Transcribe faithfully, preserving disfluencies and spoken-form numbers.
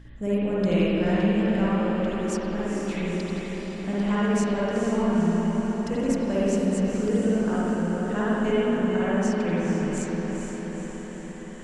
Late one day, Granny had gone over to his class retreat, and having swept the lawn, took his place in a secluded oven, half hidden in Lara's draperies.